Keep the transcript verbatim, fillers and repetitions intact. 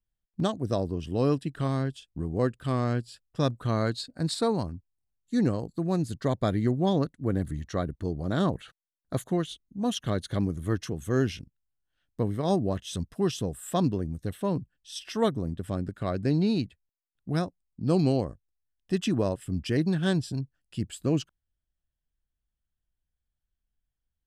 Not with all those loyalty cards, reward cards, club cards, and so on. You know, the ones that drop out of your wallet whenever you try to pull one out. Of course, most cards come with a virtual version. But we've all watched some poor soul fumbling with their phone, struggling to find the card they need. Well, no more. DigiWallet from Jayden Hanson keeps those